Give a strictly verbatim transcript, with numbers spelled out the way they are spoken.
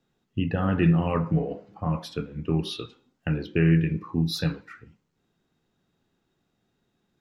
He died in Ardmore, Parkstone in Dorset, and is buried in Poole Cemetery.